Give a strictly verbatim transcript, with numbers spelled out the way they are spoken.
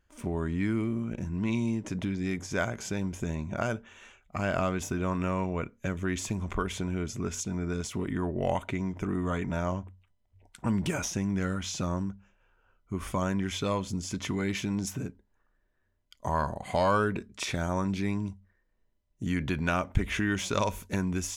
for you and me to do the exact same thing. I I obviously don't know what every single person who is listening to this, what you're walking through right now. I'm guessing there are some who find yourselves in situations that are hard, challenging. You did not picture yourself in this